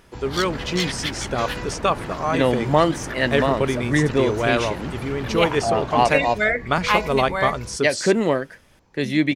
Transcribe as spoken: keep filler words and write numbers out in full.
The real juicy stuff, the stuff that I you know, think months and everybody months needs to be aware of. If you enjoy yeah. this sort of content, uh, mash up the like work. button. Subs yeah, it couldn't work because you'd be